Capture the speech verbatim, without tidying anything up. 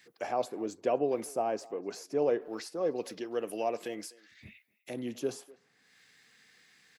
a house that was double in size, but was still, a, we're still able to get rid of a lot of things. And you just,